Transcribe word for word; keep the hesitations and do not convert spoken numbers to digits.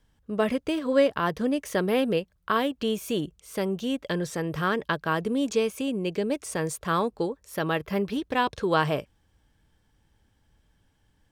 बढ़ते हुए आधुनिक समय में आई टी सी, संगीत अनुसंधान अकादमी जैसी निगमित संस्थाओं को समर्थन भी प्राप्त हुआ है।